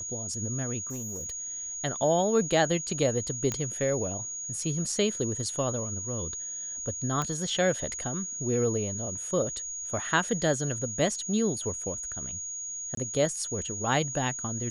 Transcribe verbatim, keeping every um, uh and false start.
was in the merry greenwood, and all were gathered together to bid him farewell, and see him safely with his father on the road. But not as the sheriff had come, wearily and on foot, for half a dozen of the best mules were forthcoming, and the guests were to ride back on their